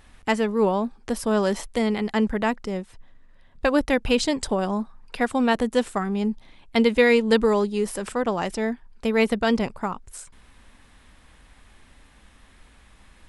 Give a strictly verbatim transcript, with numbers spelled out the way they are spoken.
As a rule, the soil is thin and unproductive, but with their patient toil, careful methods of farming, and a very liberal use of fertilizer, they raise abundant crops.